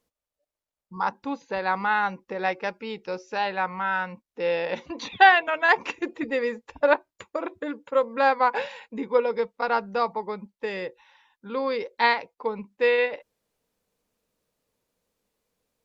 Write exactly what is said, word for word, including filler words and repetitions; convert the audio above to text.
Ma tu sei l'amante, l'hai capito? Sei l'amante. Cioè, non è che ti devi stare a porre il problema di quello che farà dopo con te. Lui è con te